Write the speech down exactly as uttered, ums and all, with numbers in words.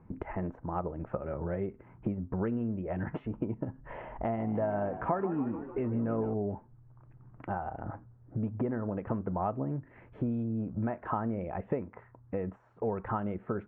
intense modeling photo, right? He's bringing the energy. And uh, Cardi is no uh, beginner when it comes to modeling. He met Kanye, I think it's, or Kanye first